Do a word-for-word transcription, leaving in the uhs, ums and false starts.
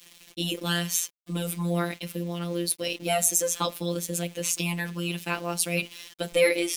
eat less, move more if we want to lose weight. Yes, this is helpful. This is like the standard way to fat loss rate, but there is